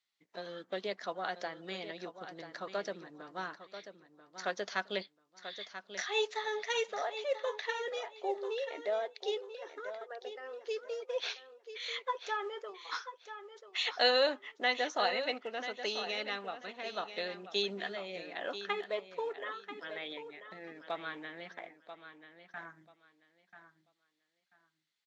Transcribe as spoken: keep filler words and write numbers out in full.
เออ ก็เรียกเขาว่าอาจารย์แม่เนาะ อยู่คนหนึ่งเขาก็จะเหมือนแบบว่า เขาจะทักเลย ใครสั่ง ใครสอนให้พวกเธอเนี่ย กลุ่มนี้เดินกินเนี่ย ฮะ ทำไมไปนั่งกินนี่ ๆ อาจารย์เนี่ยจะว่า เออ นางจะสอนให้เป็นกุลสตรีไง นางแบบไม่ให้แบบเดินกิน อะไรอย่างเงี้ย แล้วใครเป็นผู้นำ อะไรอย่างเงี้ย เออ ประมาณนั้นเลยค่ะ ประมาณนั้นเลยค่ะ